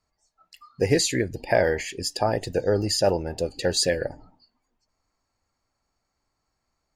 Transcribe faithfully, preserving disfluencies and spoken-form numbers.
The history of the parish is tied to the early settlement of Terceira.